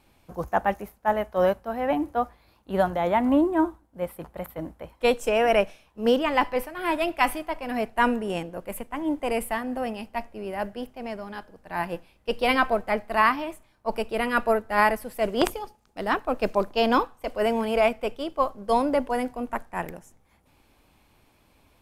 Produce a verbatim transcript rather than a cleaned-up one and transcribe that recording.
Nos gusta participar de todos estos eventos y donde hayan niños, decir presente. Qué chévere. Miriam, las personas allá en casita que nos están viendo, que se están interesando en esta actividad Vísteme, Dona tu Traje, que quieran aportar trajes o que quieran aportar sus servicios, ¿verdad? Porque ¿por qué no? Se pueden unir a este equipo. ¿Dónde pueden contactarlos?